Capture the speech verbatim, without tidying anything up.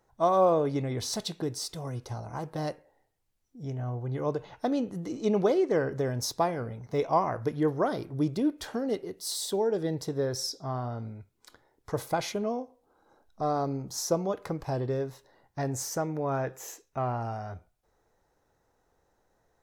oh, you know, you're such a good storyteller. I bet, you know, when you're older. I mean, in a way, they're they're inspiring. They are. But you're right. We do turn it, it sort of into this um, professional, um, somewhat competitive, and somewhat... Uh,